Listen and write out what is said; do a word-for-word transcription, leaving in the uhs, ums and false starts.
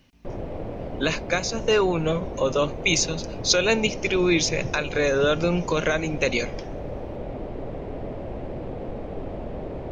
Las casas de uno o dos pisos suelen distribuirse alrededor de un corral interior.